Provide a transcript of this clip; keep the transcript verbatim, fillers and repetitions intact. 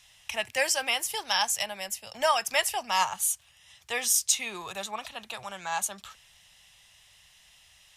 Connecticut. There's a Mansfield, Mass, and a Mansfield... No, it's Mansfield, Mass. There's two. There's one in Connecticut, one in Mass. I'm... Pr-